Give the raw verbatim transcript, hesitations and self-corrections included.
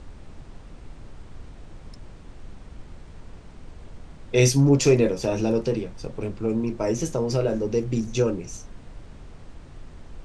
Es mucho dinero, o sea, es la lotería. O sea, por ejemplo, en mi país estamos hablando de billones.